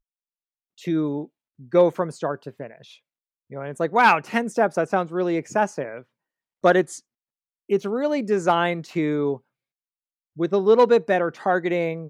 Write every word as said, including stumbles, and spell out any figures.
to go from start to finish. You know, and it's like, wow, ten steps, that sounds really excessive. But it's it's really designed to, with a little bit better targeting,